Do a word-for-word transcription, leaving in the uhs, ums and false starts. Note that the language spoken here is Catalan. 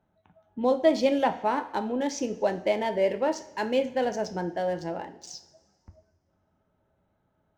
Molta gent la fa amb una cinquantena d'herbes a més de les esmentades abans.